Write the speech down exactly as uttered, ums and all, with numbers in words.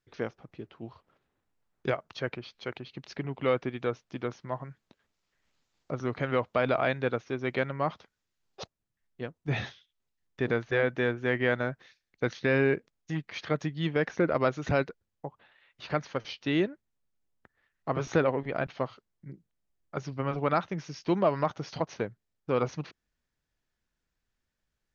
Wegwerfpapiertuch. Ja, check ich, check ich. Gibt es genug Leute, die das, die das machen? Also kennen wir auch beide einen, der das sehr, sehr gerne macht. Ja. Der das sehr, der sehr gerne das schnell die Strategie wechselt, aber es ist halt auch, ich kann es verstehen, aber es ist halt auch irgendwie einfach, also wenn man darüber nachdenkt, ist es dumm, aber macht es trotzdem. So, das mit